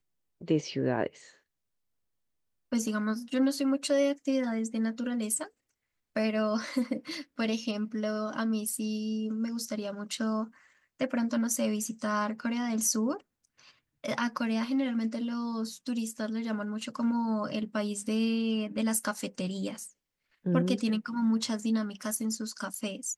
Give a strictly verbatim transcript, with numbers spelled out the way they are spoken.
de ciudades? Pues digamos, yo no soy mucho de actividades de naturaleza, pero por ejemplo, a mí sí me gustaría mucho de pronto, no sé, visitar Corea del Sur. Eh, A Corea generalmente los turistas lo llaman mucho como el país de, de las cafeterías, porque Mm, tienen como muchas dinámicas en sus cafés.